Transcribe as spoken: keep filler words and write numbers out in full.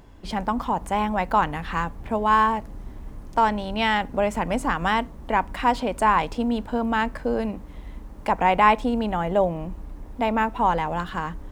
ฉันต้องขอแจ้งไว้ก่อนนะคะเพราะว่าตอนนี้เนี่ยบริษัทไม่สามารถรับค่าใช้จ่ายที่มีเพิ่มมากขึ้นกับรายได้ที่มีน้อยลงได้มากพอแล้วล่ะค่ะ